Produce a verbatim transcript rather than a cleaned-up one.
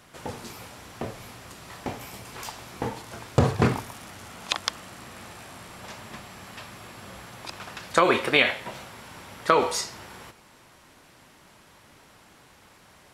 Toby, come here. Tobes.